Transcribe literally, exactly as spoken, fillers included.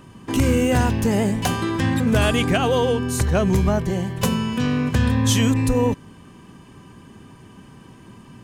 出会って何かを掴むまでずっと